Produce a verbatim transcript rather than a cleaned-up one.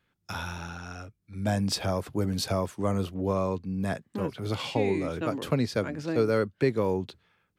uh, Men's Health, Women's Health, Runner's World, Net Doctor. There was a whole load, about twenty-seven. Magazine. So they're a big old